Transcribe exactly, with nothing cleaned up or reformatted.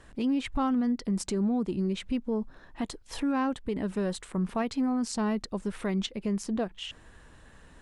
The English Parliament, and still more the English people, had throughout been averse from fighting on the side of the French against the Dutch.